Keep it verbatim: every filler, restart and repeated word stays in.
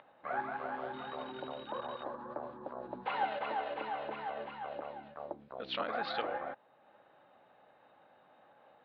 Let's try this door.